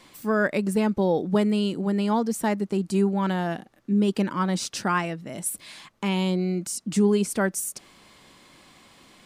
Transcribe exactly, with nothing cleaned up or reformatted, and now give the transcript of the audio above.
For example, when they when they all decide that they do want to make an honest try of this, and Julie starts